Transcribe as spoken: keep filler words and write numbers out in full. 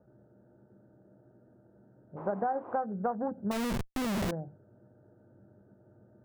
Угадай, как зовут мою сестру.